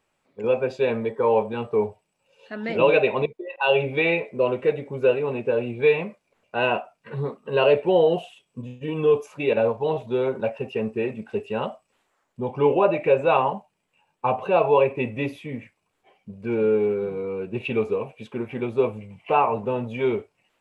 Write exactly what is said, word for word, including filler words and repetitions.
Bezrat Hashem, Mekarov, bientôt. Amen. Alors regardez, on était arrivé, dans le cas du Kuzari, on est arrivé à la réponse du Notzri, à la réponse de la chrétienté, du chrétien. Donc le roi des Khazars, après avoir été déçu de, des philosophes, puisque le philosophe parle d'un Dieu